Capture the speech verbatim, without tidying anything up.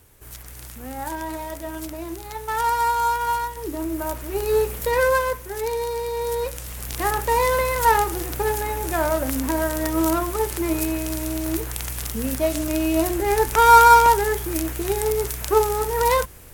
Well, I hadn't been in London but weeks or three, and I fell in love with a pretty little girl and her in love with me. She take me in their parlor, she kissed, pulled me